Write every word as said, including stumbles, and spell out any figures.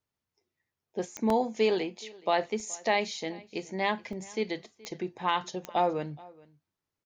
The small village by this station is now considered to be part of Owen.